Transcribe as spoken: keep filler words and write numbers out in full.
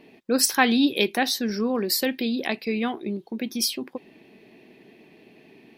L'Australie est à ce jour le seul pays accueillant une compétition professionnelle.